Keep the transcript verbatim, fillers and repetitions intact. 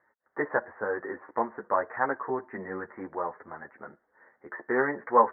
This episode is sponsored by Canaccord Genuity Wealth Management. Experienced wealth